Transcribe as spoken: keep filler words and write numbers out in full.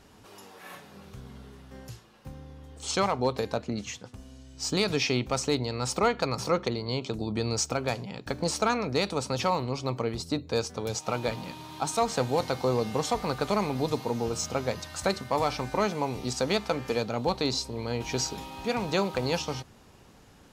Все работает отлично. Следующая и последняя настройка – настройка линейки глубины строгания. Как ни странно, для этого сначала нужно провести тестовое строгание. Остался вот такой вот брусок, на котором я буду пробовать строгать. Кстати, по вашим просьбам и советам перед работой снимаю часы. Первым делом, конечно же,